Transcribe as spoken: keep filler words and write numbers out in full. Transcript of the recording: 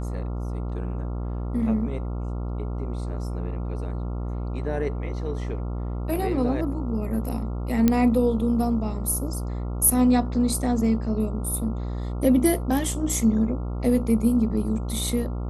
se- sektöründe Hı hı. tatmin et- ettiğim için aslında benim kazancım. İdare etmeye çalışıyorum. Ya Önemli benim de olan da bu bu arada. Yani nerede olduğundan bağımsız. Sen yaptığın işten zevk alıyor musun? Ya bir de ben şunu düşünüyorum. Evet dediğin gibi yurt dışı